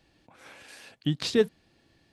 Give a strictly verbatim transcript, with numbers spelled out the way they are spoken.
一列